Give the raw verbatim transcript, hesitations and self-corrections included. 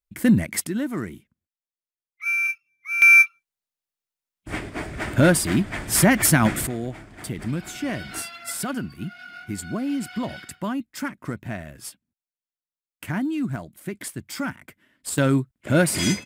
the next delivery. Percy sets out for Tidmouth Sheds. Suddenly, his way is blocked by track repairs. Can you help fix the track so Percy